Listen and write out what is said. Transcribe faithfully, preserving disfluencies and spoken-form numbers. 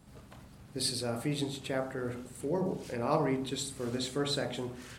This is Ephesians chapter four, and I'll read just for this first section,